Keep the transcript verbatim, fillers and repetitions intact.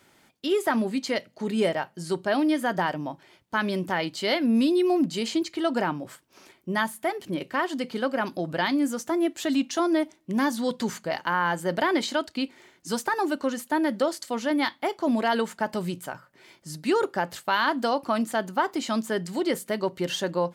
i zamówicie kuriera zupełnie za darmo. Pamiętajcie, minimum dziesięć kilogramów. Następnie każdy kilogram ubrań zostanie przeliczony na złotówkę, a zebrane środki zostaną wykorzystane do stworzenia ekomuralu w Katowicach. Zbiórka trwa do końca dwa tysiące dwudziestego pierwszego